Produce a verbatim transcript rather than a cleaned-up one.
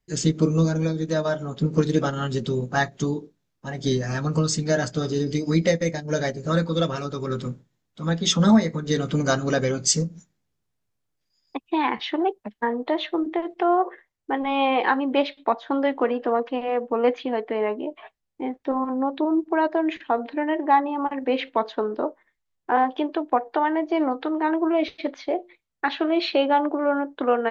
তো সেই পুরোনো গানগুলো যদি আবার নতুন করে যদি বানানো যেত, বা একটু মানে কি এমন কোনো সিঙ্গার আসতো যে যদি ওই টাইপের গানগুলো গাইতো, তাহলে কতটা ভালো হতো বলো তো। তোমার কি শোনা হয় এখন যে নতুন গানগুলা বেরোচ্ছে? হ্যাঁ, আসলে গানটা শুনতে তো মানে আমি বেশ পছন্দই করি, তোমাকে বলেছি হয়তো এর আগে। এ, তো নতুন পুরাতন সব ধরনের গানই আমার বেশ পছন্দ। আহ, কিন্তু বর্তমানে যে নতুন গানগুলো এসেছে, আসলে সেই গানগুলোর তুলনায়